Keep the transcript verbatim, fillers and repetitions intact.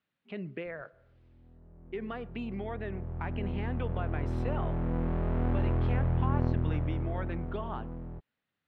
can bear. It might be more than I can handle by myself, but it can't possibly be more than God.